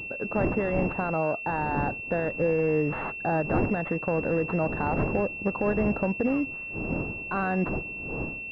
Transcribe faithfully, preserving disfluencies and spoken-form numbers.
Criterion Channel, uh, there is a documentary called Original Cast Recording Company, and